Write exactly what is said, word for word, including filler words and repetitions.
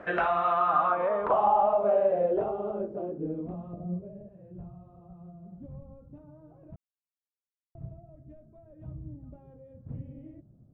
लाए वावेला सजवा